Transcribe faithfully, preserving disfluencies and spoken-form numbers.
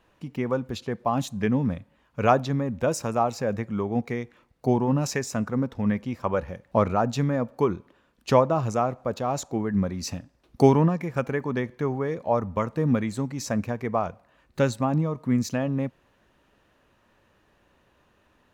कि केवल पिछले पाँच दिनों में राज्य में दस हजार से अधिक लोगों के कोरोना से संक्रमित होने की खबर है और राज्य में अब कुल चौदह हजार पचास कोविड मरीज हैं। कोरोना के खतरे को देखते हुए और बढ़ते मरीजों की संख्या के बाद तस्मानिया और क्वींसलैंड ने